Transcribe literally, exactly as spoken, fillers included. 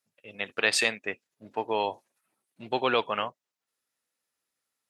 en el presente, un poco, un poco loco, ¿no?